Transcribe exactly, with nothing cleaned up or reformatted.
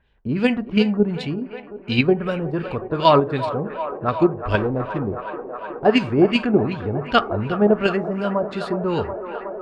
Event theme గురించి event manager కొత్తగా ఆలోచించడం నాకు భలే నచ్చింది. అది వేదికను ఎంత అందమైన ప్రదేశంగా మార్చేసిందో.